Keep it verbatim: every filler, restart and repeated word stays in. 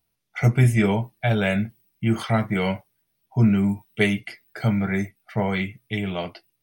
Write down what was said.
Rhybuddio Elen uwchraddio hwnnw Beic Cymru Rhoi aelod.